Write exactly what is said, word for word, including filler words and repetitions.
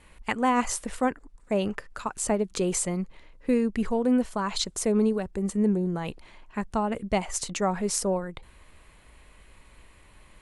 At last, the front rank caught sight of Jason, who, beholding the flash of so many weapons in the moonlight, had thought it best to draw his sword.